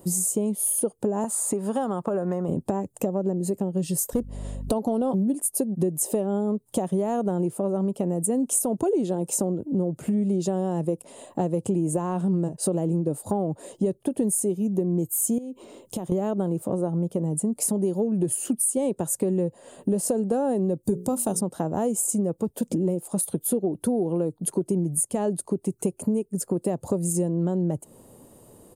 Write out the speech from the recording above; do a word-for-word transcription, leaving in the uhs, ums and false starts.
musiciens sur place, c'est vraiment pas le même impact qu'avoir de la musique enregistrée. Donc, on a une multitude de différentes carrières dans les Forces armées canadiennes qui sont pas les gens qui sont non plus les gens avec, avec les armes sur la ligne de front. Il y a toute une série de métiers, carrières dans les Forces armées canadiennes qui sont des rôles de soutien parce que le, le soldat ne peut pas faire son travail s'il n'a pas toute l'infrastructure autour, là, du côté médical, du côté technique, du côté approvisionnement de matériel.